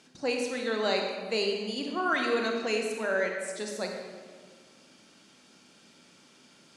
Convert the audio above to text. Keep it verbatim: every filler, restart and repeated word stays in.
place where you're like, they need her, or are you in a place where it's just like,